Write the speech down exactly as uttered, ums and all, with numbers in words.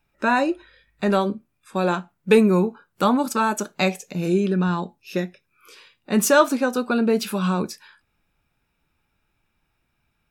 bij. En dan, voilà, bingo. Dan wordt water echt helemaal gek. En hetzelfde geldt ook wel een beetje voor hout.